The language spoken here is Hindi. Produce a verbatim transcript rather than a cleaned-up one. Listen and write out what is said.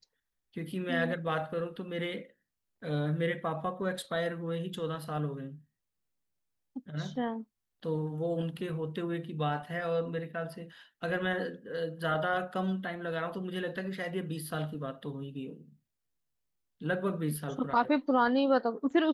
क्योंकि मैं हम्म। अगर बात करूं तो मेरे अ, मेरे पापा को एक्सपायर हुए ही चौदह साल हो गए, है ना। अच्छा। तो वो उनके होते हुए की बात है, और मेरे ख्याल से अगर मैं अ, ज्यादा कम टाइम लगा रहा हूँ तो मुझे लगता है कि शायद ये बीस साल की बात तो हो ही गई होगी, लगभग बीस साल तो पुरानी। काफी पुरानी बात हो फिर।